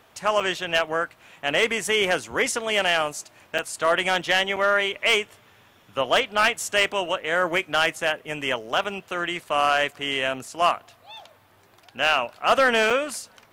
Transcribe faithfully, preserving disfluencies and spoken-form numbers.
television network, and A B C has recently announced that starting on January eighth, the late night staple will air weeknights at in the eleven thirty-five p m slot. Now, other news.